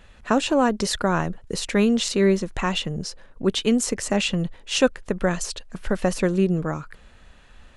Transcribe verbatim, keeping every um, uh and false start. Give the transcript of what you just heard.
How shall I describe the strange series of passions which in succession shook the breast of Professor Liedenbrock?